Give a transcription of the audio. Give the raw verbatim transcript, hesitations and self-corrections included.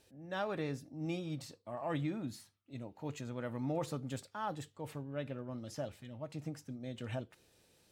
nowadays need or, or use, you know, coaches or whatever, more so than just, ah, just go for a regular run myself. You know, what do you think is the major help?